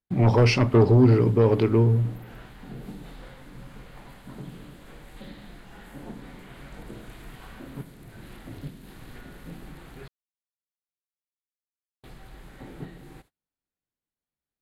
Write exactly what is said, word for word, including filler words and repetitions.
Une roche un peu rouge au bord de l'eau.